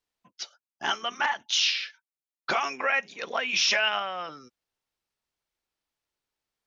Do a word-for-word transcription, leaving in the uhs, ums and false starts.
And the match. Congratulations.